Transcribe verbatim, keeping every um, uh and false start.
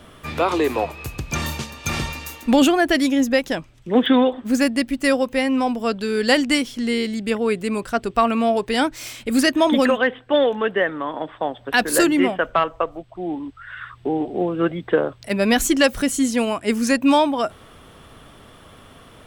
Parlement. Bonjour Nathalie Griesbeck. Bonjour. Vous êtes députée européenne, membre de l'A L D E, les libéraux et démocrates au Parlement européen. Et vous êtes membre... Qui correspond au MoDem hein, en France. Parce Absolument. que l'A L D E, ça ne parle pas beaucoup aux, aux auditeurs. Eh ben, merci de la précision. Et vous êtes membre...